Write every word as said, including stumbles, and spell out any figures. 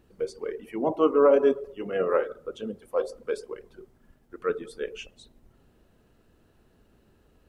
the best way. If you want to override it, you may override it, but gemintify is the best way to reproduce the actions.